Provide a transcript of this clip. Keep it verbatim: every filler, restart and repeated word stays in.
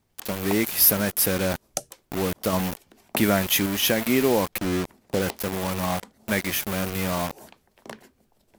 végig, hiszen egyszerre voltam kíváncsi újságíró, aki szerette volna megismerni a